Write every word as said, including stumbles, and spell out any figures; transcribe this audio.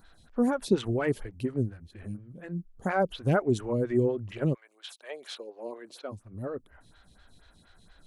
Perhaps his wife had given them to him, and perhaps that was why the old gentleman was staying so long in South America.